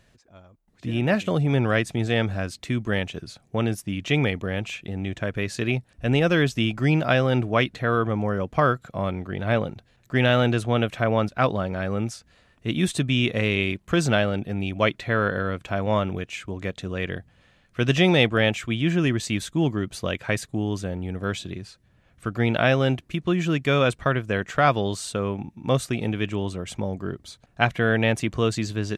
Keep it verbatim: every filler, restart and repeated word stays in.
The National Human Rights Museum has two branches. One is the Jingmei branch in New Taipei City, and the other is the Green Island White Terror Memorial Park on Green Island. Green Island is one of Taiwan's outlying islands. It used to be a prison island in the White Terror era of Taiwan, which we'll get to later. For the Jingmei branch, we usually receive school groups like high schools and universities. For Green Island, people usually go as part of their travels, so mostly individuals or small groups. After Nancy Pelosi's visit